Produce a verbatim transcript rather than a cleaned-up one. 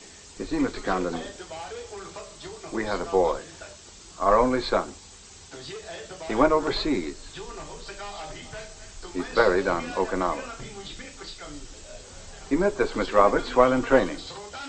You see, Mister Condon, we had a boy, our only son. He went overseas. He's buried on Okinawa. He met this Miss Roberts while in training.